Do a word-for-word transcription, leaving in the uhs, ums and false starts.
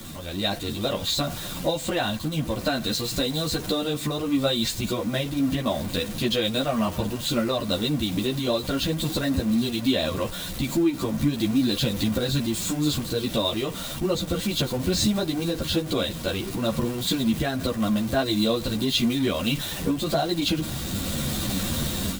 Gagliati e Rivarossa, offre anche un importante sostegno al settore florovivaistico Made in Piemonte, che genera una produzione lorda vendibile di oltre centotrenta milioni di euro, di cui con più di millecento imprese diffuse sul territorio, una superficie complessiva di milletrecento ettari, una produzione di piante ornamentali di oltre dieci milioni e un totale di circa